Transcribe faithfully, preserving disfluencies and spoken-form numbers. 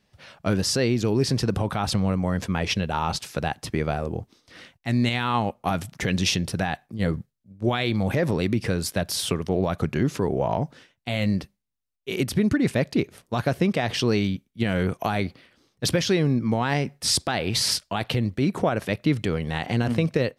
overseas or listened to the podcast and wanted more information, had asked for that to be available. And now I've transitioned to that, you know, way more heavily because that's sort of all I could do for a while. And it's been pretty effective. Like I think actually, you know, I, especially in my space, I can be quite effective doing that. And I mm. think that